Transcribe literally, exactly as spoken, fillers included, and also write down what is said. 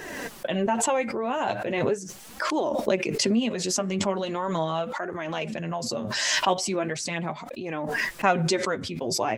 And that's how I grew up. And it was cool. Like, to me, it was just something totally normal, a part of my life. And it also helps you understand how, you know, how different people's lives